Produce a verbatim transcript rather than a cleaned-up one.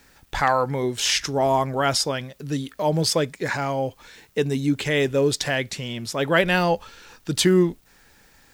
power moves, strong wrestling, the almost like how in the U K those tag teams, like right now, the two